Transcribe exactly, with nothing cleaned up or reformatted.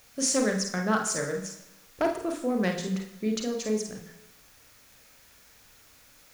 The servants are not servants, but the before-mentioned retail tradesmen.